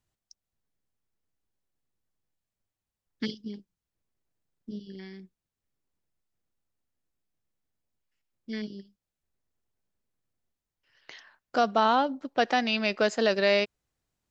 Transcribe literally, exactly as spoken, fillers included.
हम्म। हम्म। हम्म। कबाब पता नहीं, मेरे को ऐसा लग रहा है